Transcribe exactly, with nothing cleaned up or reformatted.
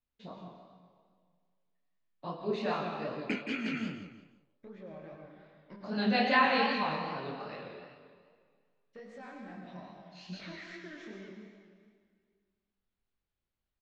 小号。哦，不需要留的，不需要留。可能在家里跑一跑就可以了。在家里面跑，它是属于